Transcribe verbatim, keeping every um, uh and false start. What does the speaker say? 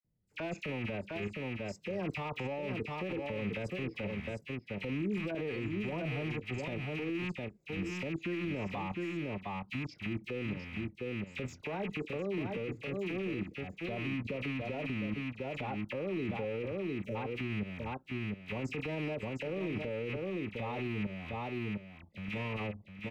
Professional investors, stay on top of all of the critical investment trends. The newsletter is one hundred percent free and sent to your mailbox each weekday. Subscribe to Early Bird for free at w w w dot early bird dot email. Once again, that's early bird dot email. And now,